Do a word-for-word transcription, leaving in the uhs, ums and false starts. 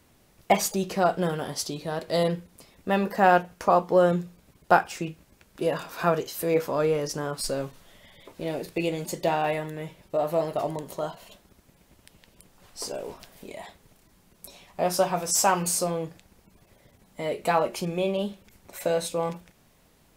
S D card, no, not S D card, um, memory card problem, battery, yeah, I've had it three or four years now, so, you know, it's beginning to die on me, but I've only got a month left, so, yeah. I also have a Samsung uh, Galaxy Mini, the first one,